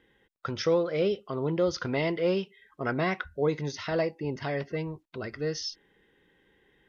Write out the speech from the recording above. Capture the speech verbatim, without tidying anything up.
Control A on Windows, Command A on a Mac, or you can just highlight the entire thing like this.